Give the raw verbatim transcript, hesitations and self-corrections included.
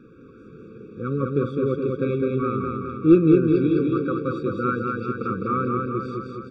É uma pessoa que tem uma energia, uma capacidade de trabalho